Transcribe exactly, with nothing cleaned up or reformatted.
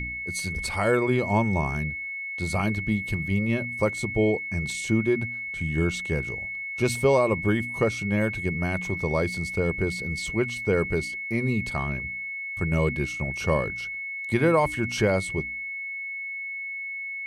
It's entirely online, designed to be convenient, flexible, and suited to your schedule. Just fill out a brief questionnaire to get matched with a licensed therapist and switch therapists anytime for no additional charge. Get it off your chest with